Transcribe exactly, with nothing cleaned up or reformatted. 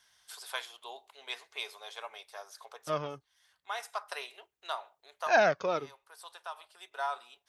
você faz judô com o mesmo peso, né? Geralmente, as competições. Uhum. Mas pra treino, não. Então, é, claro. o professor tentava equilibrar ali.